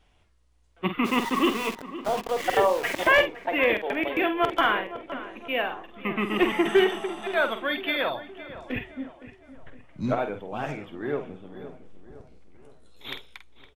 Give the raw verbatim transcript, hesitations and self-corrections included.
Don't put those. Dude, I mean, come on. Yeah. Yeah, it's a free kill. God, this lag is real. This is real.